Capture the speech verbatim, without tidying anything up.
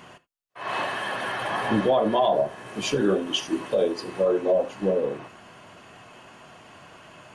In Guatemala, the sugar industry plays a very large role.